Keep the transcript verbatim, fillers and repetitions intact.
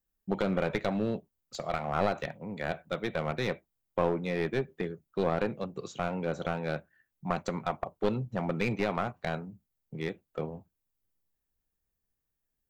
bukan berarti kamu seorang lalat ya, enggak, tapi dalam arti ya baunya itu dikeluarin untuk serangga-serangga macam apapun, yang penting dia makan gitu.